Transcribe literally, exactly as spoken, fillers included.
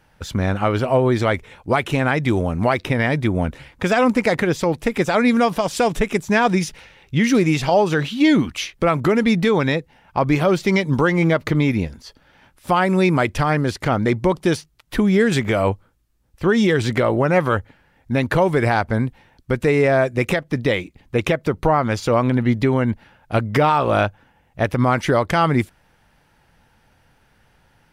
Man, I was always like, why can't I do one? Why can't I do one? Because I don't think I could have sold tickets. I don't even know if I'll sell tickets now. These usually these halls are huge, but I'm going to be doing it. I'll be hosting it and bringing up comedians. Finally, my time has come. They booked this two years ago, three years ago, whenever, and then COVID happened. But they uh, they kept the date. They kept the promise. So I'm going to be doing a gala at the Montreal Comedy